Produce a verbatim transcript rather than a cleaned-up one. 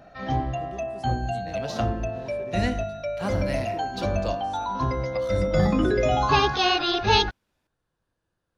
になりました。でね、ただね、ちょっと